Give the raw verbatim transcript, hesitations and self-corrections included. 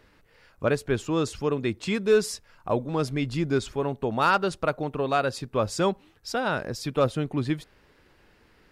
Várias pessoas foram detidas, algumas medidas foram tomadas para controlar a situação. Essa situação, inclusive,